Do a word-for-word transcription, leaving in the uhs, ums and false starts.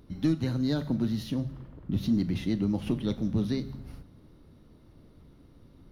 Les deux dernières compositions de Sidney Bechet, deux morceaux qu'il a composés